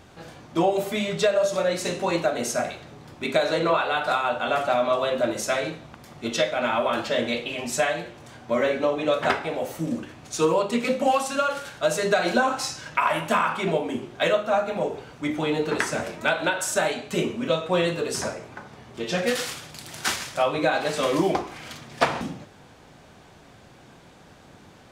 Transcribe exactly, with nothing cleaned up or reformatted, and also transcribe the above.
Don't feel jealous when I say put it on the side. Because I know a lot of a lot of them I went on the side. You check on our one, try and get inside. But right now we're not talking about food. So don't take it personal and say that relax. I talking about me. I not talking about we point it to the side. Not not side thing. We not point it to the side. You check it? Now we gotta get some room.